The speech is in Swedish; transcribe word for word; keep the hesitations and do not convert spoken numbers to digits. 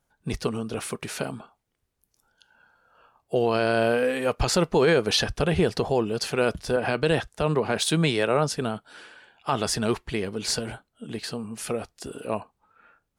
nittonhundrafyrtiofem. Och eh, jag passade på att översätta det helt och hållet, för att eh, här berättar han då, här summerar han sina, alla sina upplevelser liksom, för att ja,